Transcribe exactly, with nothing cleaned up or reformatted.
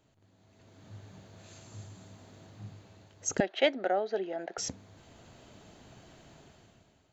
скачать браузер яндекс